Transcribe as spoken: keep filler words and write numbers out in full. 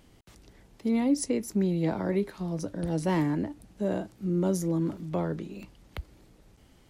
The United States media already calls Razan the Muslim Barbie.